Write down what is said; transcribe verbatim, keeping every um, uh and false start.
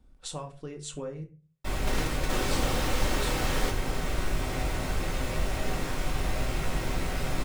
Softly it swayed.